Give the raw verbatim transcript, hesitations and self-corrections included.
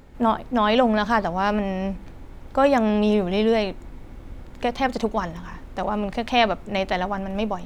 น้อยน้อยลงแล้วค่ะแต่ว่ามันก็ยังมีอยู่เรื่อยๆก็แทบจะทุกวันนะคะแต่ว่ามันแค่แค่แบบในแต่ละวันมันไม่บ่อย